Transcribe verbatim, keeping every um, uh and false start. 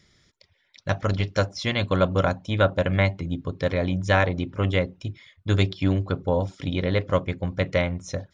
La progettazione collaborativa permette di poter realizzare dei progetti dove chiunque può offrire le proprie competenze.